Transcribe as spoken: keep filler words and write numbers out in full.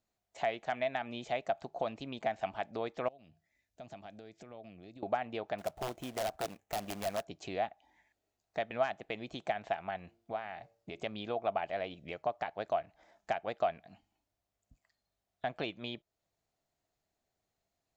ใช้คำแนะนำนี้ใช้กับทุกคนที่มีการสัมผัสโดยตรงต้องสัมผัสโดยตรงหรืออยู่บ้านเดียวกันกับผู้ที่ได้รับการยืนยันว่าติดเชื้อกลายเป็นว่าอาจจะเป็นวิธีการสามัญว่าเดี๋ยวจะมีโรคระบาดอะไรอีกเดี๋ยวก็กักไว้ก่อนกักไว้ก่อนอังกฤษมี